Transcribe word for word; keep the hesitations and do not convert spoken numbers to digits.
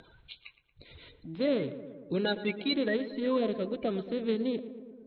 Je, unafikiri Rais Yoweri Kaguta Museveni